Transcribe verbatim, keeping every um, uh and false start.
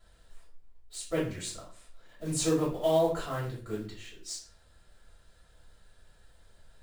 Spread your stuff and serve up all kind of good dishes.